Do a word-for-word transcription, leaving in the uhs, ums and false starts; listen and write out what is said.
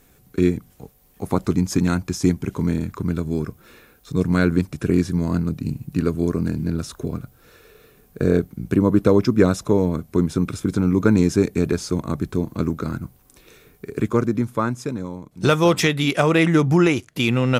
e ho fatto l'insegnante sempre come, come lavoro. Sono ormai al ventitreesimo anno di, di lavoro ne, nella scuola. Eh, prima abitavo a Giubiasco, poi mi sono trasferito nel Luganese e adesso abito a Lugano. Eh, ricordi d'infanzia ne ho... La voce di Aurelio Buletti in un